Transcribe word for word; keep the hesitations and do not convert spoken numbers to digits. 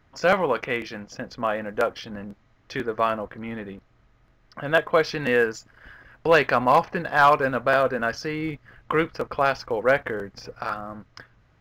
several occasions since my introduction into the vinyl community. And that question is, Blake, I'm often out and about and I see groups of classical records. Um,